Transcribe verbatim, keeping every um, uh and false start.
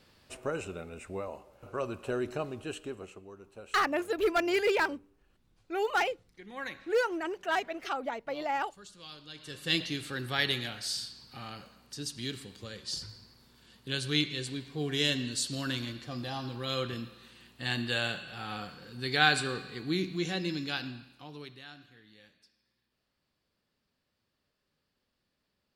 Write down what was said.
President as well. Brother Terry, come and just give us a word of testimony. อ่านหนังสือพิมพ์วันนี้หรือยังรู้ไหม Good morning. เรื่องนั้นกลายเป็นข่าวใหญ่ไปแล้ว First of all, I'd like to thank you for inviting us uh, to this beautiful place. You know, as we as we pulled in this morning and come down the road, and and uh, uh, the guys are we we hadn't even gotten all the way down here yet.